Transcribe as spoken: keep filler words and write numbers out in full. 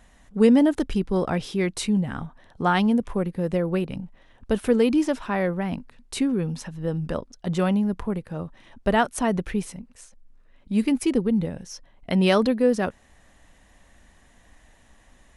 Women of the people are here too now, lying in the portico there waiting. But for ladies of higher rank, two rooms have been built adjoining the portico, but outside the precincts. You can see the windows, and the elder goes out